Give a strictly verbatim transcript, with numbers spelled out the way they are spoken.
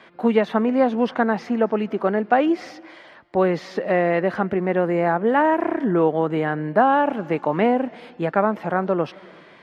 cuyas familias buscan asilo político en el país, pues eh, dejan primero de hablar, luego de andar, de comer y acaban cerrando los